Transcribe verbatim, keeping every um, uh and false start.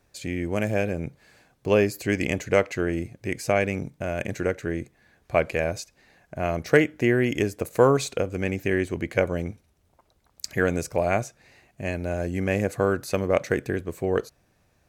So you went ahead and blazed through the introductory, the exciting uh, introductory podcast. Um, trait theory is the first of the many theories we'll be covering here in this class. And uh, you may have heard some about trait theories before. It's